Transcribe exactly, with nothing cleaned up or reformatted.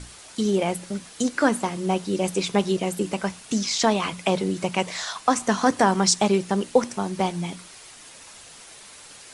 érezd, úgy igazán megérezd és megérezzétek a ti saját erőiteket, azt a hatalmas erőt, ami ott van benned.